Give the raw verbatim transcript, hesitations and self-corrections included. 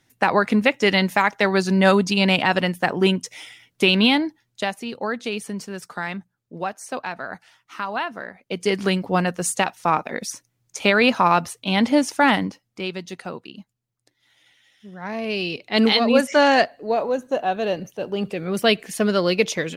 that were convicted. In fact, there was no D N A evidence that linked Damien, Jesse, or Jason to this crime whatsoever. However, it did link one of the stepfathers, Terry Hobbs, and his friend, David Jacoby. Right. And, and what these, was the what was the evidence that linked him? It was like some of the ligatures